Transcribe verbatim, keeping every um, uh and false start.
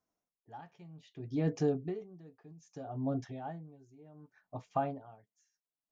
Larkin studierte Bildende Künste am Montreal Museum of Fine Arts.